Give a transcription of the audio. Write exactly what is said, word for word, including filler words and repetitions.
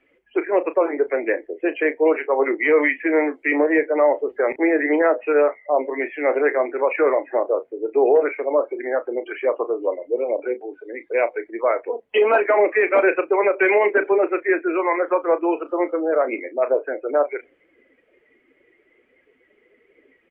să fie o total independență. Secea ecologică a Văliuc. Eu îi țin în primărie că n-au să stea. Mâine dimineață am promisiunea de că am întrebat și eu, l-am sunat astăzi, de două ore și am rămas că dimineața merge și ea toată zona. Bărâna, Trebuie, Semenic, Tăia, pe Crivaia, tot. Ei merg cam în fiecare săptămână pe munte până să fie sezonul mers la două săptămâni că nu era nimeni. N-avea sens să meargă.